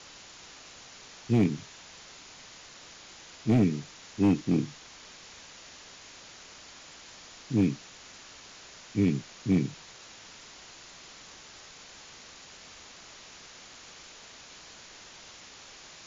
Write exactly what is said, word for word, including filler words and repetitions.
うん。うん。うん。うん。うん。うん。うん。